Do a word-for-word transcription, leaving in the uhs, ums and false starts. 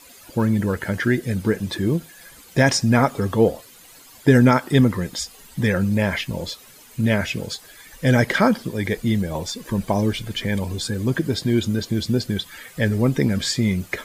pouring into our country, and Britain too. That's not their goal. They're not immigrants. They are nationals. Nationals. And I constantly get emails from followers of the channel who say, look at this news and this news and this news. And the one thing I'm seeing